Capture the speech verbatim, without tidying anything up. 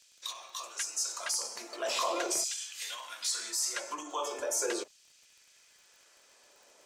colors and stuff. Some people like colors, you know. And so you see a blue button that says